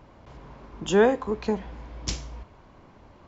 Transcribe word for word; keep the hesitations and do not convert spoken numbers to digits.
джой кукер